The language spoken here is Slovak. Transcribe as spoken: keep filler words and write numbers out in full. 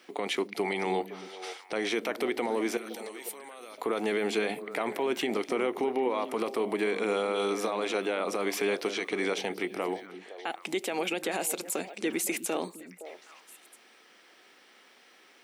ukončil tú minulú. Takže takto by to malo vyzerať ten nový formát. Akurát neviem, že kam poletím, do ktorého klubu a podľa toho bude e, záležať a závisieť aj to, že kedy začnem prípravu. A kde ťa možno ťahá srdce? Kde by si chcel?